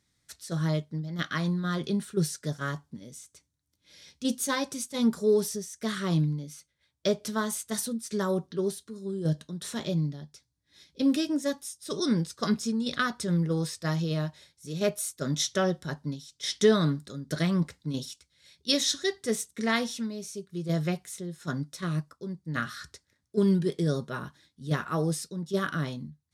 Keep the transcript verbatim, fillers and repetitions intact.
zu halten, wenn er einmal in Fluss geraten ist. Die Zeit ist ein großes Geheimnis, etwas, das uns lautlos berührt und verändert. Im Gegensatz zu uns kommt sie nie atemlos daher, sie hetzt und stolpert nicht, stürmt und drängt nicht. Ihr Schritt ist gleichmäßig wie der Wechsel von Tag und Nacht, unbeirrbar, Jahr aus und Jahr ein.